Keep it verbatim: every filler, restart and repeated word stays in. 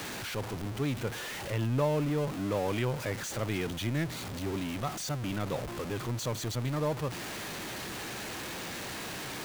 shop punto it è l'olio, l'olio extravergine di oliva Sabina D O P, del consorzio Sabina D O P.